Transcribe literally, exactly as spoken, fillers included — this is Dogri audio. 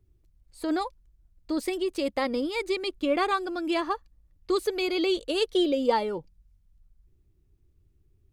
सुनो, तुसें गी चेता नेईं ऐ जे में केह्ड़ा रंग मंगेआ हा? तुस मेरे लेई एह् की लेई आए ओ?